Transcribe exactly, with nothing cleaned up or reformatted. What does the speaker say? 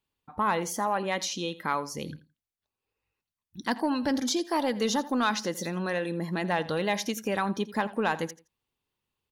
Pali s-au aliat și ei cauzei. Acum, pentru cei care deja cunoașteți renumele lui Mehmed al doilea, știți că era un tip calculat,